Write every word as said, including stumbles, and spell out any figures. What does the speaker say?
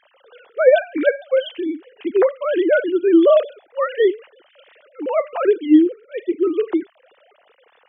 I ask you that question because we're finding out it was a love working. From our point of view, I think we're looking